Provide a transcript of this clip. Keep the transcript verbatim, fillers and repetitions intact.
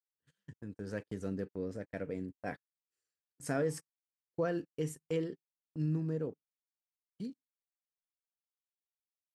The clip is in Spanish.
Entonces aquí es donde puedo sacar ventaja. ¿Sabes cuál es el número pi?